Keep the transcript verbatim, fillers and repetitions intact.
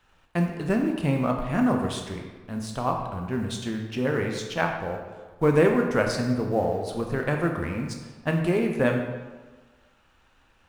And then we came up Hanover Street and stopped under Mister Jerry's chapel, where they were dressing the walls with their evergreens, and gave them